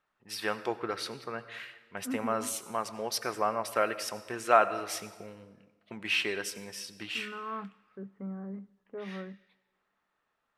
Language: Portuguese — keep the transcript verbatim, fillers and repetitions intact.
desviando um pouco do assunto, né? Mas tem uhum. umas, umas moscas lá na Austrália que são pesadas, assim, com, com bicheira, assim, nesses bichos. Nossa senhora, que horror.